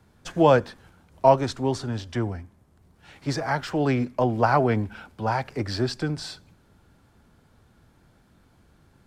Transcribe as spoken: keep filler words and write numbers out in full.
That's what August Wilson is doing. He's actually allowing black existence